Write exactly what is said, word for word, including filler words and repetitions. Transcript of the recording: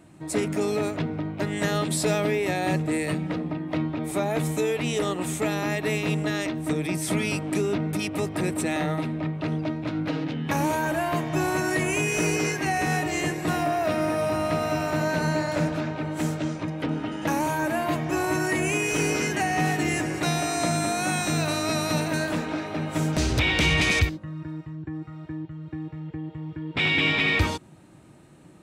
Take a look, and now I'm sorry I did. five thirty on a Friday night, thirty-three good people cut down. I don't believe anymore. I don't believe anymore.